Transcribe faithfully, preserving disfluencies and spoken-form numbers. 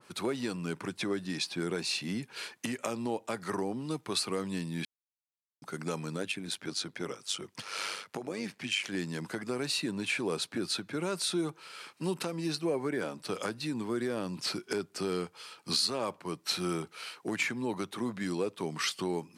Это военное противодействие России, и оно огромно по сравнению с когда мы начали спецоперацию. По моим впечатлениям, когда Россия начала спецоперацию, ну, там есть два варианта. Один вариант – это Запад очень много трубил о том, что